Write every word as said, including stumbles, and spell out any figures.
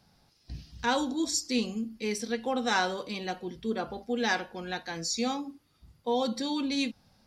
Augustin es recordado en la cultura popular con la canción "O du Liebe".